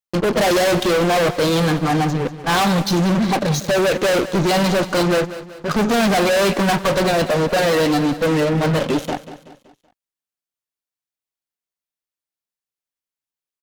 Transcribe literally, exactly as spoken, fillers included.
Siempre traía de que una botella en las manos y me daba muchísima risa de que hicieran esas cosas. Justo me salió de que una foto que me tomé con el enanito me dio un montón de risa.